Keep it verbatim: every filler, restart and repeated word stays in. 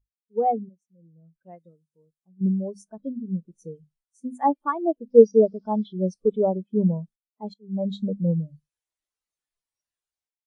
"Well, Miss Milner," cried Dorriforth, and in the most cutting tone he could say, "since I find my proposal of the country has put you out of humour, I shall mention it no more."